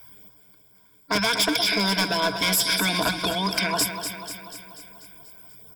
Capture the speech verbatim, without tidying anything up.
I've actually heard about this from a Gold Coast